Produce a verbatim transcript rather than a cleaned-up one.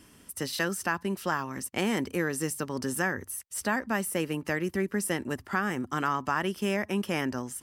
to show-stopping flowers and irresistible desserts. Start by saving thirty-three percent with Prime on all body care and candles.